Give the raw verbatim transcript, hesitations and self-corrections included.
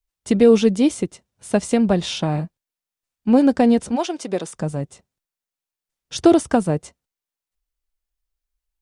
Тебе уже десять, совсем большая. Мы, наконец, можем тебе рассказать. Что рассказать?